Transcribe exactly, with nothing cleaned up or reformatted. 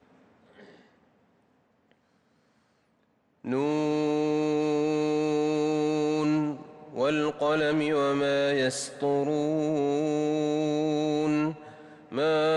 نون والقلم وما يسطرون ما